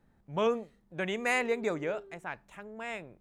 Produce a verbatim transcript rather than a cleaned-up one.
มึงเดี๋ยวนี้แม่เลี้ยงเดี่ยวเยอะไอสัตว์ช่างแม่ง